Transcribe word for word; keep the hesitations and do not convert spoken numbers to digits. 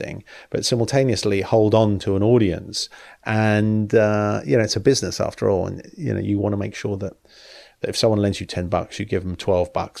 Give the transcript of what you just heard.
but simultaneously hold on to an audience. And uh, you know, it's a business after all, and you know, you want to make sure that, that if someone lends you ten bucks, you give them twelve bucks